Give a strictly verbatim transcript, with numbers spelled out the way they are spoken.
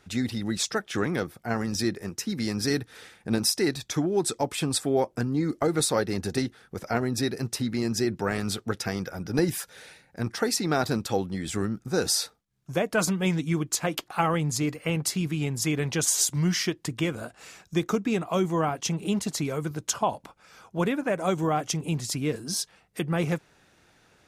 duty restructuring of R N Z and T B N Z, and instead towards options for a new oversight entity with R N Z and T B N Z brands retained underneath. And Tracy Martin told Newsroom this. That doesn't mean that you would take R N Z and T V N Z and just smoosh it together. There could be an overarching entity over the top. Whatever that overarching entity is, it may have